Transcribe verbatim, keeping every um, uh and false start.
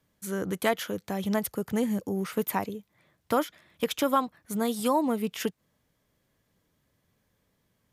з дитячої та юнацької книги у Швейцарії. Тож, якщо вам знайоме відчуття